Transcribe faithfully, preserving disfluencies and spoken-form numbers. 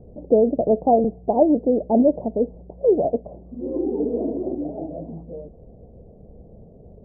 gig that requires bi-weekly undercover spy work.